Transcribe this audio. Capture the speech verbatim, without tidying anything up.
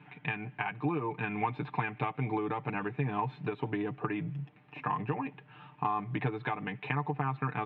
and add glue, and once it's clamped up and glued up and everything else, this will be a pretty strong joint um, because it's got a mechanical fastener as